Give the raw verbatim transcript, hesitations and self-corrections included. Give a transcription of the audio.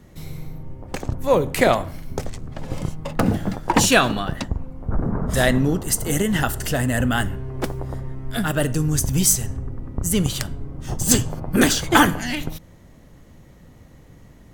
Wohl, Kerl. Schau mal. Dein Mut ist ehrenhaft, kleiner Mann. Aber du musst wissen, sieh mich an. Sieh mich an!